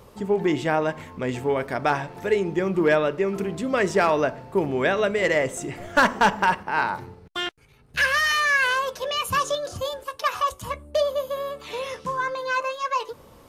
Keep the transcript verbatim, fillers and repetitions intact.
que vou beijá-la, mas vou acabar prendendo ela dentro de uma jaula, como ela merece. Ai, que mensagem linda que eu recebi! O Homem-Aranha vai vir